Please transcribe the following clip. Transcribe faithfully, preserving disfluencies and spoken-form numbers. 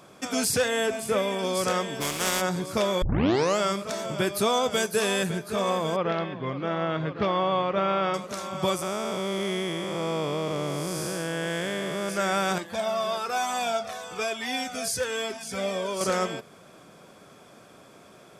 دوست دارم گناهکارم، به تو بده کارم گناهکارم، بازم گناهکارم ولی دوست دارم.